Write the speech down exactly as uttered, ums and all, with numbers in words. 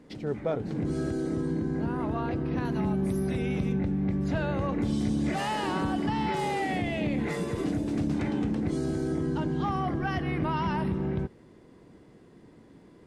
mixture of both. Now I cannot see too clearly, and already my